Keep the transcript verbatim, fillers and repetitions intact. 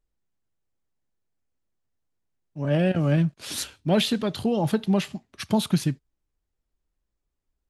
Ouais, ouais. Moi, je sais pas trop. En fait, moi, je, je pense que c'est